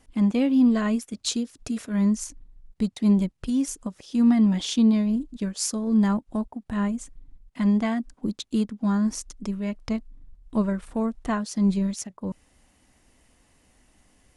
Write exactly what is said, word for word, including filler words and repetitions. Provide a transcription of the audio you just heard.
And therein lies the chief difference between the piece of human machinery your soul now occupies and that which it once directed over four thousand years ago.